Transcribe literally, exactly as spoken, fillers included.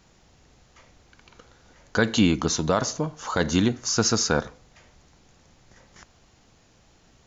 какие государства входили в ссср